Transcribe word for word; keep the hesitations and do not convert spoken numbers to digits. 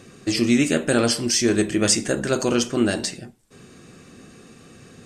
jurídica per a l'assumpció de privacitat de la correspondència.